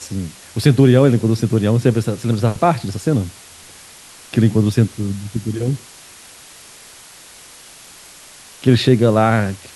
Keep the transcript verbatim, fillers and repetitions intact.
Sim. O centurião, ele encontra o centurião. Você lembra, essa- você lembra dessa parte, dessa cena? Que ele encontra o cento- o centurião. Que ele chega lá.